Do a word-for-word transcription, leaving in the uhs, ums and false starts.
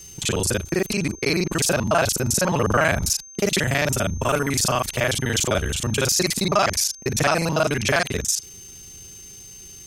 Chill at fifty to eighty percent less than similar brands. Get your hands on buttery soft cashmere sweaters from just sixty bucks. Italian leather jackets.